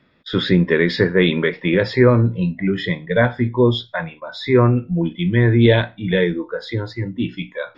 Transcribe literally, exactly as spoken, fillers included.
Sus intereses de investigación incluyen gráficos, animación, multimedia y la educación científica.